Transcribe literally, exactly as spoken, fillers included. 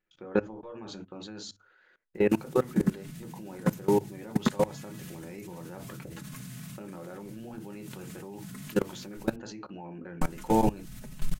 peores formas. Entonces, eh, nunca tuve el privilegio como de ir a Perú. Me hubiera gustado bastante, como le digo, ¿verdad? Porque bueno, me hablaron muy bonito de Perú, de lo que usted me cuenta, así como el malecón,